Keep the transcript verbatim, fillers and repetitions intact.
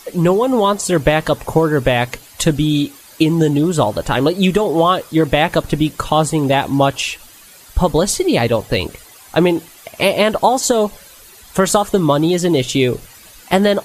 no one wants their backup quarterback to be in the news all the time. Like, you don't want your backup to be causing that much publicity, I don't think. I mean, and also, first off, the money is an issue. And then